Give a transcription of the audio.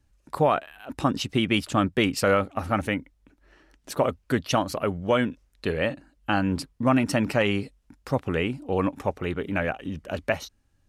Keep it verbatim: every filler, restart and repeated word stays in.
quite a punchy P B to try and beat. So I, I kind of think there's quite a good chance that I won't do it. And running ten K properly, or not properly, but, you know, as best